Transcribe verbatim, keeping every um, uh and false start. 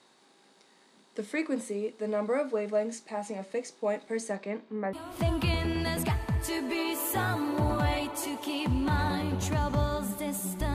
The frequency, the number of wavelengths passing a fixed point per second. Thinking there's got to be some way to keep my troubles distant.